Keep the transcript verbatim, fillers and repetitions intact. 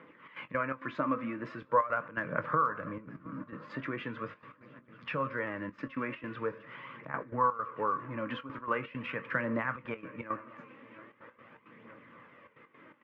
You know, I know for some of you this is brought up, and I've heard, I mean, situations with children and situations with at work, or, you know, just with relationships, trying to navigate, you know,